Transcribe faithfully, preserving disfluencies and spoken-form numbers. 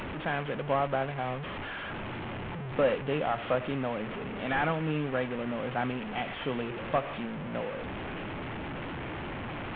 sometimes at the bar by the house, but they are fucking noisy. And I don't mean regular noise, I mean actually fucking noise.